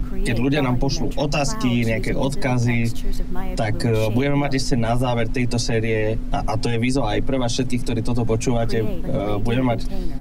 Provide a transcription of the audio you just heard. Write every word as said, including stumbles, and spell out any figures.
keď ľudia nám pošlú otázky, nejaké odkazy, tak budeme mať ešte na záver tejto série, a, a to je výzva aj pre vás všetkých, ktorí toto počúvate, budeme mať